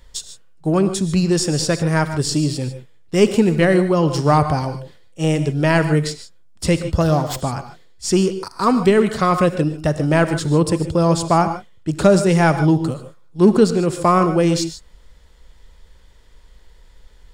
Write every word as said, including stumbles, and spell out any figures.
going to be this in the second half of the season, they can very well drop out and the Mavericks take a playoff spot. See, I'm very confident that the Mavericks will take a playoff spot because they have Luka. Luka's going to find ways